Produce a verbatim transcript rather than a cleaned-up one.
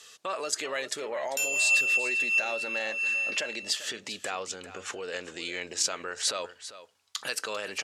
Well, let's get right into it. We're almost to forty-three thousand, man. I'm trying to get this fifty thousand before the end of the year in December. So let's go ahead and try